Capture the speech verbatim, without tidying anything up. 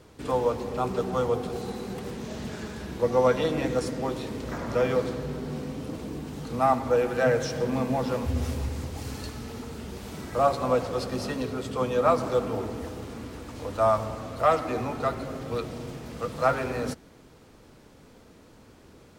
То вот нам такое вот благоволение Господь дает, к нам проявляет, что мы можем праздновать воскресение Христово не раз в году, вот, а каждый, ну как бы правильнее